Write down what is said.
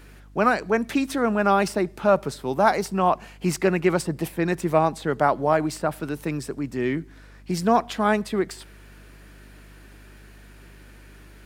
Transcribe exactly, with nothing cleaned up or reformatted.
When I, when Peter and when I say purposeful, that is not, he's going to give us a definitive answer about why we suffer the things that we do. He's not trying to explain